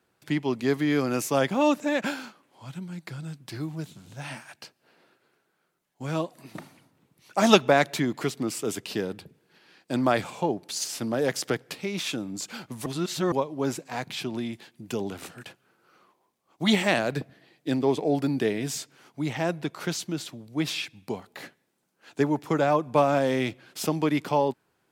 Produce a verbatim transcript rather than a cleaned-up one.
people give you, and it's like, oh, they, what am I going to do with that? Well, I look back to Christmas as a kid, and my hopes and my expectations versus what was actually delivered. We had, in those olden days, we had the Christmas wish book. They were put out by somebody called